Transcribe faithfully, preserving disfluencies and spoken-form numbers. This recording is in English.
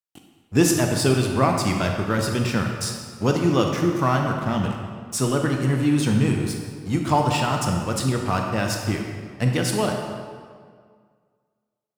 This episode is brought to you by Progressive Insurance. Whether you love true crime or comedy, celebrity interviews or news, you call the shots on what's in your podcast queue. And guess what?